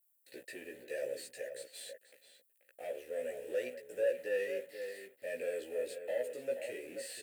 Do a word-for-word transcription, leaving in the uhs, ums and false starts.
instituted in Dallas, Texas. I was running late that day, and as was often the case,